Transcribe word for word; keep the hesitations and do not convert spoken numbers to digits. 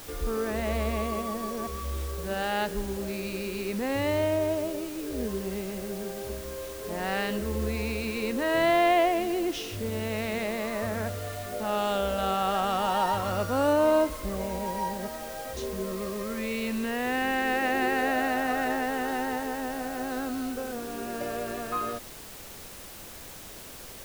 prayer that we may live and we may share a love affair to remember.